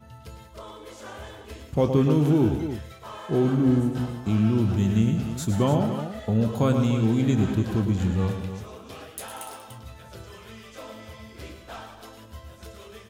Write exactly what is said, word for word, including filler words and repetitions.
Porto-Novo olú ìlú Benin ṣùgbọ́n òun kọ́ ni orílẹ̀-èdè tó tóbi jùlọ.